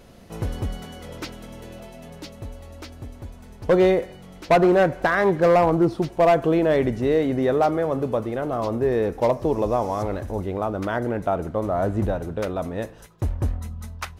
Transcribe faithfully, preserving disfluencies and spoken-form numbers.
Okay, பார்த்தீங்கன்னா tank எல்லாம் வந்து சூப்பராக க்ளீன் ஆகிடுச்சு. இது எல்லாமே வந்து பார்த்தீங்கன்னா நான் வந்து கொளத்தூரில் தான் வாங்கினேன். ஓகேங்களா, அந்த மேக்னெட்டாக இருக்கட்டும், அந்த ஆசிடாக இருக்கட்டும் எல்லாமே.